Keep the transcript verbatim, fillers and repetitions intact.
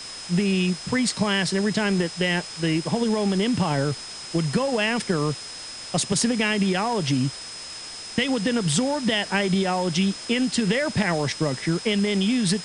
the priest class and every time that, that the Holy Roman Empire would go after a specific ideology, they would then absorb that ideology into their power structure and then use it